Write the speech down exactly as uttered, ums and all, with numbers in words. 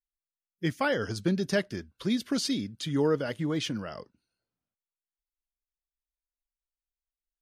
A fire has been detected. Please proceed to your evacuation route.